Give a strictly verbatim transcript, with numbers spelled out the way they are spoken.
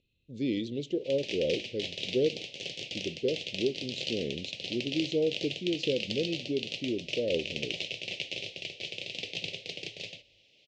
These Mister Arkwright has bred to the best working strains, with the result that he has had many good field trials in it.